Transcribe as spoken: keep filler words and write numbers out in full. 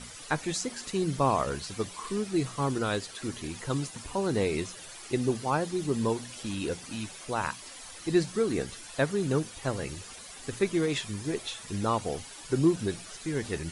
After sixteen bars of a crudely harmonized tutti comes the Polonaise in the widely remote key of E flat. It is brilliant, every note telling, the figuration rich and novel, the movement spirited and